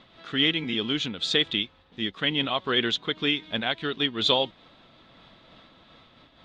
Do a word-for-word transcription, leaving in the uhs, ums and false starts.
Creating the illusion of safety, the Ukrainian operators quickly and accurately resolved